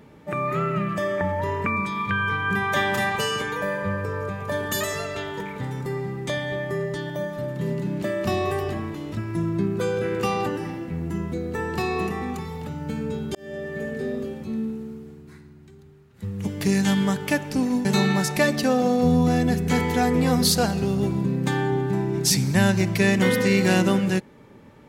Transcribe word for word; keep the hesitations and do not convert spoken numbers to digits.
Queda más que tú, pero más que yo en este extraño salón, sin nadie que nos diga dónde